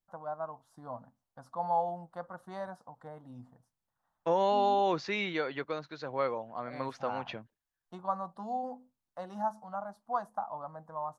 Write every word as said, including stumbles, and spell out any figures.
te voy a dar opciones. Es como un ¿qué prefieres o qué eliges? Y, Oh, sí, yo, yo conozco ese juego. A mí me gusta esa, mucho. y cuando tú elijas una respuesta, obviamente me vas